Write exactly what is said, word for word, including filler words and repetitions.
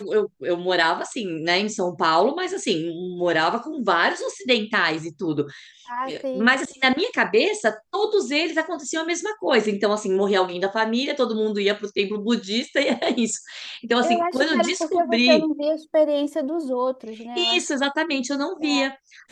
eu, eu morava assim, né, em São Paulo, mas assim, morava com vários ocidentais e tudo. Ah, sim. Mas assim, na minha cabeça, todos eles aconteciam a mesma coisa. Então, assim, morria alguém da família, todo mundo ia para o templo budista e era isso. Então, Eu assim, acho quando que eu era porque você descobri não via a experiência dos outros, né? Eu acho isso, exatamente, eu não que é. via.